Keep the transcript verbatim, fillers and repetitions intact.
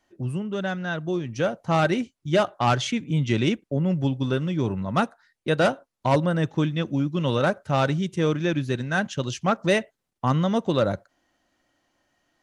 Uzun dönemler boyunca tarih ya arşiv inceleyip onun bulgularını yorumlamak ya da Alman ekolüne uygun olarak tarihi teoriler üzerinden çalışmak ve anlamak olarak